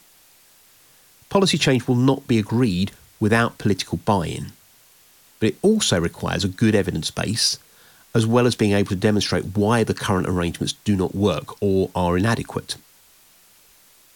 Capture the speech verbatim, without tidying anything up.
Policy change will not be agreed without political buy-in, but it also requires a good evidence base, as well as being able to demonstrate why the current arrangements do not work or are inadequate.